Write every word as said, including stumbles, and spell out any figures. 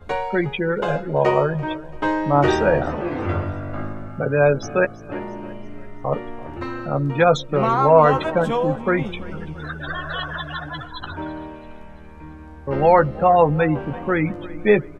creature at large myself, but as thought, I'm just a large country preacher. The Lord called me to preach fifty